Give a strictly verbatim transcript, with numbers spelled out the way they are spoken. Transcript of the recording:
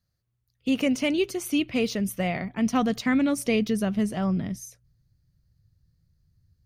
He continued to see patients there until the terminal stages of his illness.